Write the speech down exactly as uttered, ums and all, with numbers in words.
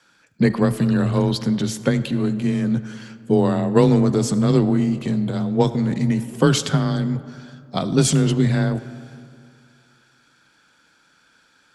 Nick Ruffin, your host, and just thank you again for uh, rolling with us another week, and uh, welcome to any first-time uh, listeners we have.